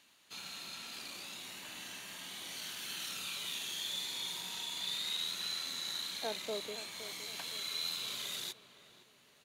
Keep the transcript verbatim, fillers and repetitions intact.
Start focus.